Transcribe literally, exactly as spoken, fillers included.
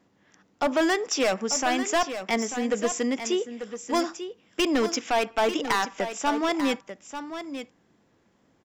A volunteer who signs up and is in the vicinity will be notified by the app that someone needs